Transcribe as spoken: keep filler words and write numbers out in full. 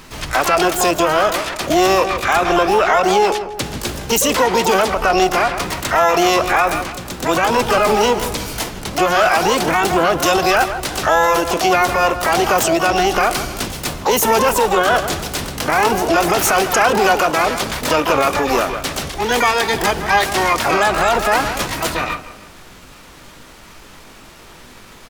अचानक से जो है ये आग लगी और ये किसी को भी जो है पता नहीं था और ये आग बुझाने क्रम ही जो है अधिक धान जो है जल गया और चूँकि यहाँ पर पानी का सुविधा नहीं था इस वजह से जो है धान लगभग साढ़े चार बीघा का धान जलकर राख हो गया। उन्हें वाले के घर था, हमारा घर था। अच्छा।